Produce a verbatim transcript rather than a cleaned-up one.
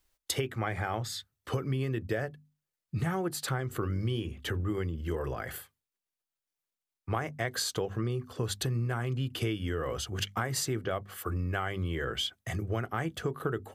take my house, put me into debt. Now it's time for me to ruin your life. My ex stole from me close to ninety K euros, which I saved up for nine years. And when I took her to court,